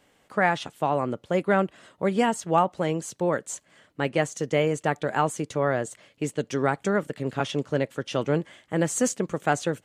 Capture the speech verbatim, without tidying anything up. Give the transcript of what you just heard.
crash, fall on the playground, or yes, while playing sports. My guest today is Doctor Alcy Torres. He's the director of the Concussion Clinic for Children and assistant professor of